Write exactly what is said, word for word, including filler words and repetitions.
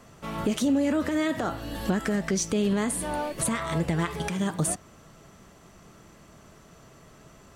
焼き芋やろうかなとワクワクしています。さあ、あなたはいかがお過ごし